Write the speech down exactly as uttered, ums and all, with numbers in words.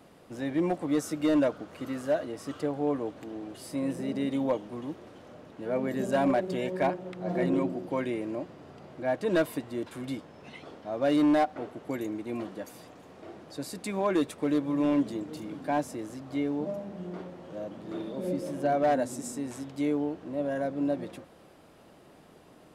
nze bimu ku byesigenda kukkiriza ye City Hall okusinziira eri waggulu ne baweereza amateeka agalina okukola eno ng'ate naffe gye tuli abalina okukola emirimu gyaffe. So City Hall ekikole bulungi nti kansa ezijjeewo, ofiisi z'abaarasise ezijjeewo n'abalala bonna bye